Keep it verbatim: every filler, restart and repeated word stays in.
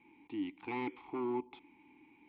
Die Grapefruit